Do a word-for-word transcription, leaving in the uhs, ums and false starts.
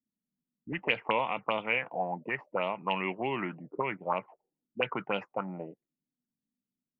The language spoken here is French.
Lucas Ford apparaît en guest star dans le rôle du chorégraphe Dakota Stanley.